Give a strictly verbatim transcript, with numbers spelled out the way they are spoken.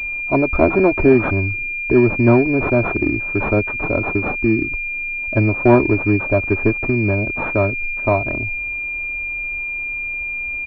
On the present occasion, there was no necessity for such excessive speed, and the fort was reached after fifteen minutes sharp trotting.